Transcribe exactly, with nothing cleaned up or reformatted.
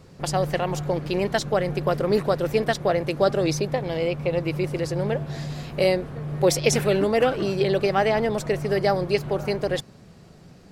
Pasado cerramos con quinientas cuarenta y cuatro mil cuatrocientas cuarenta y cuatro visitas, no diréis que no es difícil ese número, eh, pues ese fue el número y en lo que va de año hemos crecido ya un diez por ciento respecto